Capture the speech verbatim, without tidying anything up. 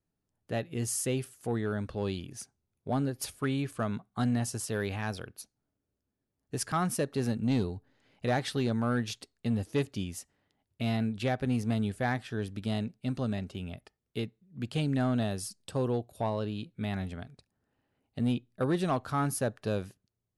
that is safe for your employees, one that's free from unnecessary hazards. This concept isn't new. It actually emerged in the fifties, and Japanese manufacturers began implementing it. It became known as total quality management. And the original concept of